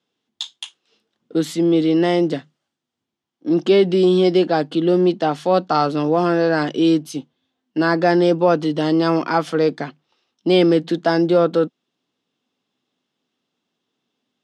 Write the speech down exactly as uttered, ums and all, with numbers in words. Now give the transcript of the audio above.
Osimiri Niger, nke dị ihe dịka kilomita four thousand one hundred eighty na-aga n'ebe ọdịda anyanwụ Afrịka, na-emetụta ndị ọtụtụ